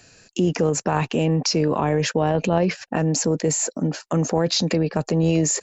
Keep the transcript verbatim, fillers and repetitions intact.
eagles back into Irish wildlife. Um, so this, un- unfortunately, we got the news